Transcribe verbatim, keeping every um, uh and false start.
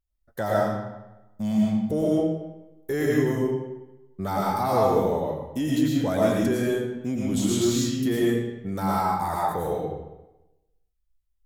ka mpụ ego na aghụghọ iji kwalite nguzosi ike na akụ.